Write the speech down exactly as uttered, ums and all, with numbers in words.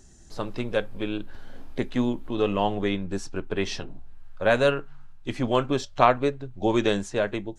something that will take you to the long way in this preparation. Rather, if you want to start with, go with the N C E R T book.